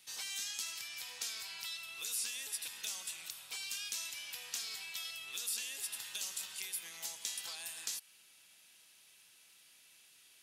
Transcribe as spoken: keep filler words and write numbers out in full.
Little sister, don't you, little sister, don't you kiss me once or twice.